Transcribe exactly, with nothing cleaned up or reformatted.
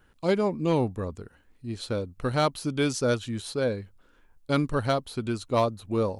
"I don't know, brother," he said. "Perhaps it is as you say, and perhaps it is God's will.